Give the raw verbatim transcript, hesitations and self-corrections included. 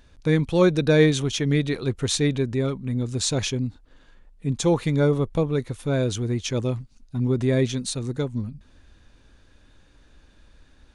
They employed the days which immediately preceded the opening of the session in talking over public affairs with each other and with the agents of the government.